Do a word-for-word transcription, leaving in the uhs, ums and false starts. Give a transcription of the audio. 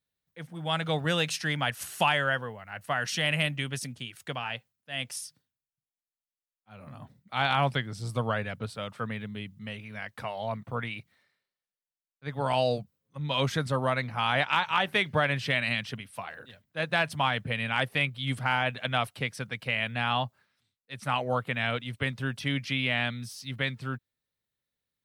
if we want to go really extreme, I'd fire everyone. I'd fire Shanahan, Dubas, and Keefe. Goodbye. Thanks. I don't know. I, I don't think this is the right episode for me to be making that call. I'm pretty... I think we're all... Emotions are running high. I, I think Brendan Shanahan should be fired. Yeah. That That's my opinion. I think you've had enough kicks at the can now. It's not working out. You've been through two G Ms. You've been through